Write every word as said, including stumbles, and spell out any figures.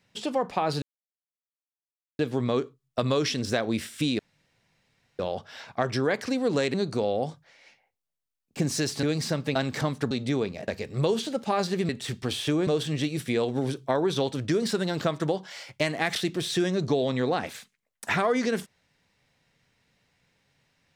most of our positive remote emotions that we feel are directly relating a goal consistent of doing something uncomfortably doing it. Second, most of the positive to pursuing emotions that you feel are a result of doing something uncomfortable and actually pursuing a goal in your life. How are you going to